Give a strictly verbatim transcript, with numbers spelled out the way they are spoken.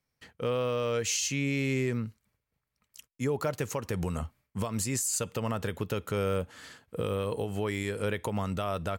uh, și e o carte foarte bună. V-am zis săptămâna trecută că uh, o voi recomanda dacă